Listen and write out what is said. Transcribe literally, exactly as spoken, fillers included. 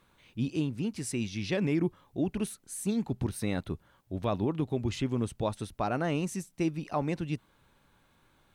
E em vinte e seis de janeiro, outros cinco por cento. O valor do combustível nos postos paranaenses teve aumento de